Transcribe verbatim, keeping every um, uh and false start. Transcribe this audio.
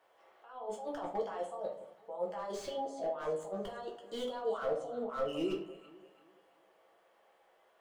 八號風球好大風，黃大仙環鳳街依家橫風橫雨。